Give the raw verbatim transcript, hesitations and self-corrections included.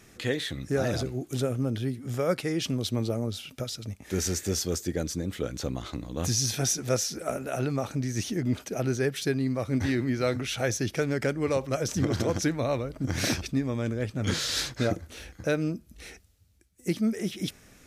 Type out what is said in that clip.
Vacation. Ja, ah, ja, also sagt man natürlich Workation, muss man sagen, das passt das nicht. Das ist das, was die ganzen Influencer machen, oder? Das ist was, was alle machen, die sich irgend, alle Selbstständigen machen, die irgendwie sagen, scheiße, ich kann mir keinen Urlaub leisten, ich muss trotzdem arbeiten. Ich nehme mal meinen Rechner mit. Ja. Ähm, ich, ich, ich